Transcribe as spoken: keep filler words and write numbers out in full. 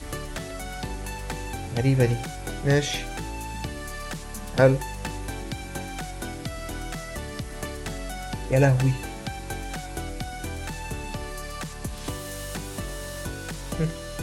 غريبة دي. ماشي حلو. يا لهوي